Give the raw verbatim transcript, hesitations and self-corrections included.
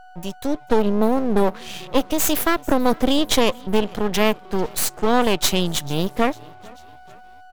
di tutto il mondo e che si fa promotrice del progetto Scuole Changemaker?